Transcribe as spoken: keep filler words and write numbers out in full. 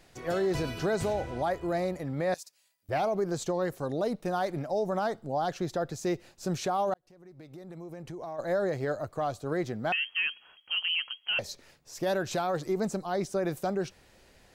Areas of drizzle, light rain, and mist. That'll be the story for late tonight and overnight. We'll actually start to see some shower activity begin to move into our area here across the region. Scattered showers, even some isolated thunderstorms.